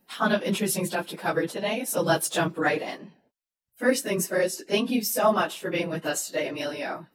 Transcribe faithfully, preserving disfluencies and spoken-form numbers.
Ton of interesting stuff to cover today, so let's jump right in. First things first, thank you so much for being with us today, Emilio.